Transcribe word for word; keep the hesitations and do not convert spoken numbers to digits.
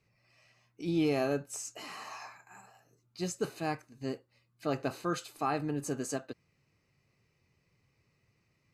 Yeah, that's just the fact that for like the first five minutes of this episode